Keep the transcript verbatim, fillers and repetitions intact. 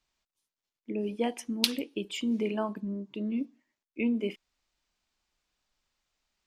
Le yatmoul est une des langues ndu, une des familles.